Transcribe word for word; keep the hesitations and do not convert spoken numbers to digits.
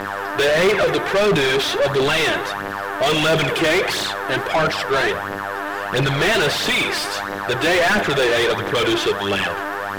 They ate of the produce of the land, unleavened cakes and parched grain. And the manna ceased the day after they ate of the produce of the land.